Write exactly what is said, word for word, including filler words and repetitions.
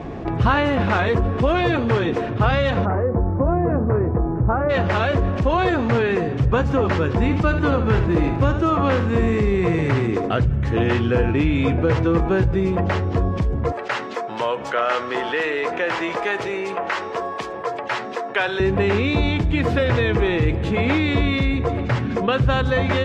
हाय हाय होए होए, हाय हाय होए होए, हाय हाय होए होए, बतो बदी बतो बदी बतो बदी, अखे लड़ी बतो बदी, मौका मिले कदी कदी, कल नहीं किसी ने देखी मजा ले